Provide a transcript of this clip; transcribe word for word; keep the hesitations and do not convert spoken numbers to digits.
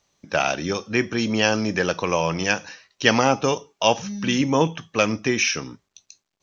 dei primi anni della colonia chiamato of Plymouth Plantation.